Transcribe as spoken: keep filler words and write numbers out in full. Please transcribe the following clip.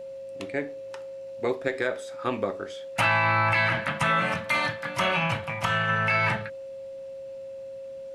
Okay, both pickups humbuckers.